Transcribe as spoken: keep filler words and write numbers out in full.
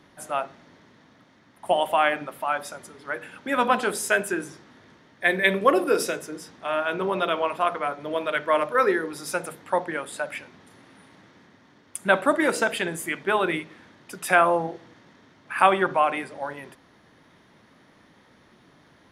That's not qualified in the five senses, right? We have a bunch of senses, and, and one of those senses, uh, and the one that I want to talk about, and the one that I brought up earlier, was the sense of proprioception. Now, proprioception is the ability to tell how your body is oriented.